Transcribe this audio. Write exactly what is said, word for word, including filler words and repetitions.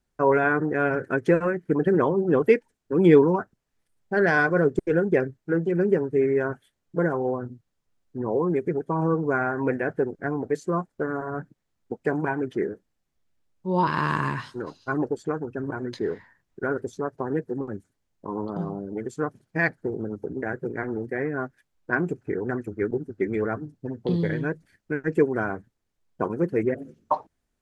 Đầu là ờ, ở chơi thì mình thấy nổ nổ tiếp, nổ nhiều luôn á. Thế là bắt đầu chơi lớn dần, lớn chơi lớn dần thì ờ, bắt đầu nổ những cái hũ to hơn, và mình đã từng ăn một cái slot uh, một trăm ba mươi triệu. Wow. Nổ, ăn một cái slot một trăm ba mươi triệu, đó là cái slot to nhất của mình. Còn ờ, Ồ. những cái slot khác thì mình cũng đã từng ăn những cái uh, tám mươi triệu, năm mươi triệu, bốn mươi triệu, nhiều lắm không không kể Ừ. hết. Nói chung là tổng cái thời gian